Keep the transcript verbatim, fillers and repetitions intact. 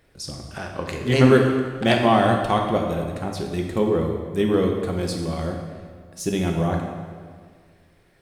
song. Uh, okay. You remember Matt Maher talked about that at the concert. They co-wrote. They wrote "Come As You Are," sitting on Rocket.